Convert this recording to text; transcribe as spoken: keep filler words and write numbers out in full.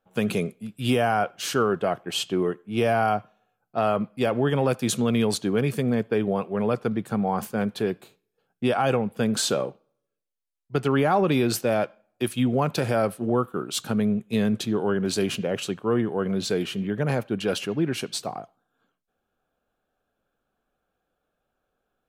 thinking, yeah, sure, Doctor Stewart. Yeah, um, yeah, we're going to let these millennials do anything that they want. We're going to let them become authentic. Yeah, I don't think so. But the reality is that if you want to have workers coming into your organization to actually grow your organization, you're going to have to adjust your leadership style.